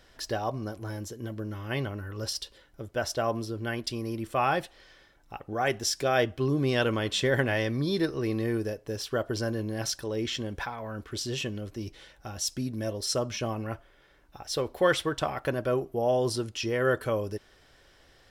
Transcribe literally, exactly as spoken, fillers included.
Next album that lands at number nine on our list of best albums of nineteen eighty-five. Uh, Ride the Sky blew me out of my chair, and I immediately knew that this represented an escalation in power and precision of the uh, speed metal subgenre. Uh, so, of course, we're talking about Walls of Jericho. The